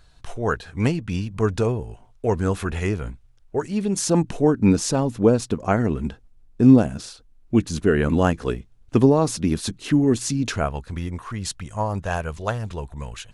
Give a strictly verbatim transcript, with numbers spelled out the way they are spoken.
Port may be Bordeaux or Milford Haven, or even some port in the southwest of Ireland, unless, which is very unlikely, the velocity of secure sea travel can be increased beyond that of land locomotion.